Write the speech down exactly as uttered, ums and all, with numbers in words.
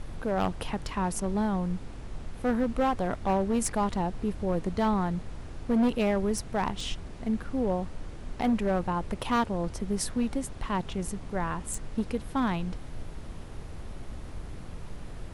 girl kept house alone, for her brother always got up before the dawn, when the air was fresh and cool, and drove out the cattle to the sweetest patches of grass he could find.